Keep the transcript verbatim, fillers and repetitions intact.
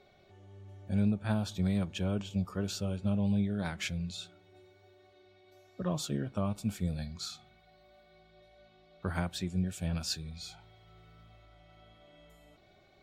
And in the past you may have judged and criticized not only your actions, but also your thoughts and feelings, perhaps even your fantasies.